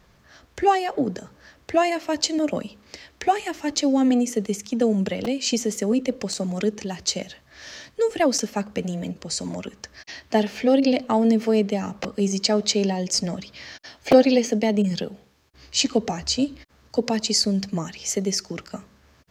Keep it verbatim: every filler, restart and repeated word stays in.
Ploaia udă, ploaia face noroi, ploaia face oamenii să deschidă umbrele și să se uite posomorât la cer. Nu vreau să fac pe nimeni posomorât, dar florile au nevoie de apă, îi ziceau ceilalți nori. Florile să bea din râu. Și copacii? Copacii sunt mari, se descurcă.